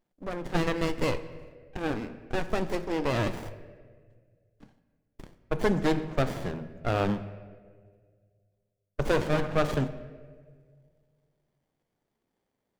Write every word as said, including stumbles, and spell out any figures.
when trying to make it um, authentically theirs? That's a good question. Um, that's a hard question.